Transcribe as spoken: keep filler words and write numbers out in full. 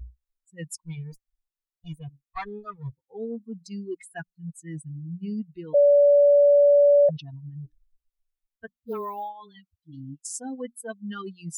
said Squares. He's a bundle of overdue acceptances and nude bills, gentlemen. But they're all empty, so it's of no use